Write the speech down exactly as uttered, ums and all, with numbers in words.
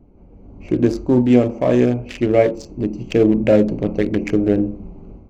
Should the school be on fire, she writes, the teacher would die to protect the children.